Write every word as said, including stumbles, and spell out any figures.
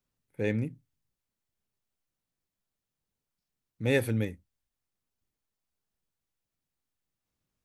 فاهمني؟ مية في المية.